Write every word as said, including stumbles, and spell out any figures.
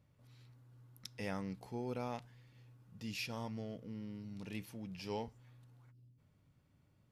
è ancora, diciamo, un rifugio